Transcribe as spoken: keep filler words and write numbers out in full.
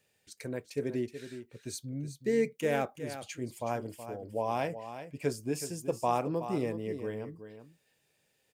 connectivity, but this big gap is between five and four. Why? Because this is the bottom of the Enneagram.